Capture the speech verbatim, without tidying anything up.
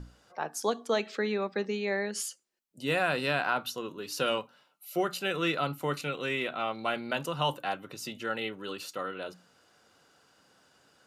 that's looked like for you over the years? Yeah, yeah, absolutely. So fortunately, unfortunately, um, my mental health advocacy journey really started as